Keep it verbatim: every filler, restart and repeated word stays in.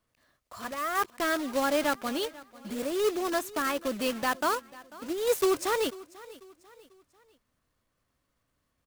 खराब काम गरेर पनि धेरै बोनस पाएको देख्दा त रिस उठ्छ नि।